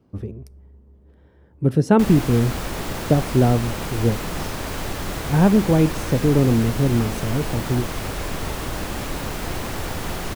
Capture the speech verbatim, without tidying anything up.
moving. But for some people, tough love works. I haven't quite settled on a method myself. I think